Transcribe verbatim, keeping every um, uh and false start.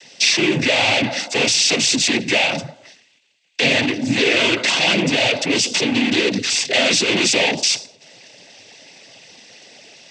to God, the substitute God. And their conduct was polluted as a result.